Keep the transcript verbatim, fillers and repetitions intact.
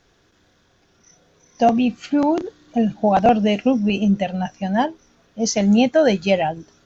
Toby Flood, el jugador de rugby internacional, es el nieto de Gerald.